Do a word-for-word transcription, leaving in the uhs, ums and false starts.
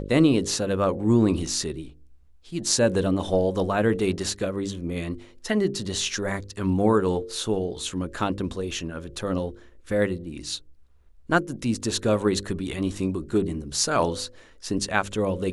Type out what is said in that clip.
Then he had said about ruling his city. He had said that on the whole, the latter-day discoveries of man tended to distract immortal souls from a contemplation of eternal verities. Not that these discoveries could be anything but good in themselves, since after all they